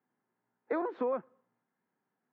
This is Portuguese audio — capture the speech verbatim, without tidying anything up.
Eu não sou.